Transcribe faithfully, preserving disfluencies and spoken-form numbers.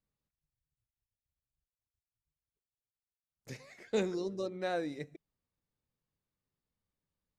Con un don nadie.